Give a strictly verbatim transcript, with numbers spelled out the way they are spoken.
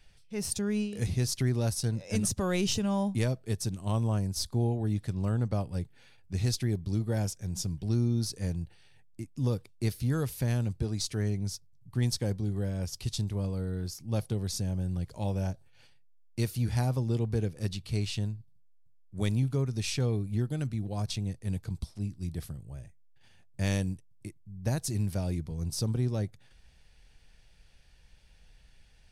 history, a history lesson, inspirational. And, yep. It's an online school where you can learn about like the history of bluegrass and some blues. And it, look, if you're a fan of Billy Strings, Green Sky Bluegrass, Kitchen Dwellers, Leftover Salmon, like all that, if you have a little bit of education, when you go to the show, you're going to be watching it in a completely different way. And it, that's invaluable. And somebody like